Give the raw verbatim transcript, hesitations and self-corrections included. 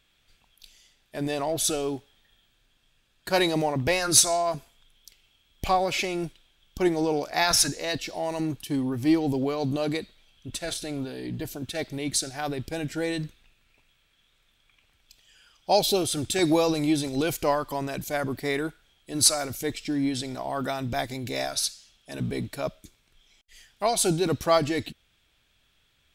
And then also cutting them on a bandsaw, polishing, putting a little acid etch on them to reveal the weld nugget, and testing the different techniques and how they penetrated. Also some TIG welding using lift arc on that fabricator inside a fixture using the argon backing gas and a big cup. I also did a project